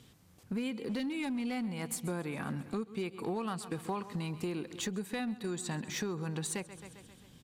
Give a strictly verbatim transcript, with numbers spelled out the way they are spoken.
Vid det nya millenniets början uppgick Ålands befolkning till tjugofem tusen sjuhundrasex.